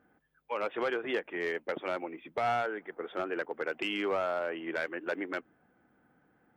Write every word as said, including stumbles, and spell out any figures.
Bueno, hace varios días que personal municipal, que personal de la cooperativa y la, la misma